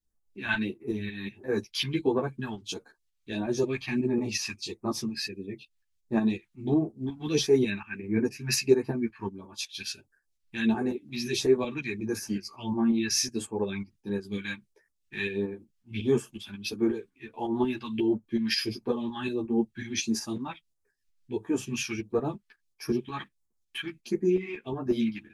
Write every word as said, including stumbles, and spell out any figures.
Yani e, evet, kimlik olarak ne olacak? Yani acaba kendini ne hissedecek? Nasıl hissedecek? Yani bu, bu, bu da şey, yani hani yönetilmesi gereken bir problem açıkçası. Yani hani bizde şey vardır ya, bilirsiniz, Almanya'ya siz de sonradan gittiniz böyle, e, biliyorsunuz hani mesela böyle, e, Almanya'da doğup büyümüş çocuklar, Almanya'da doğup büyümüş insanlar, bakıyorsunuz çocuklara, çocuklar Türk gibi ama değil gibi.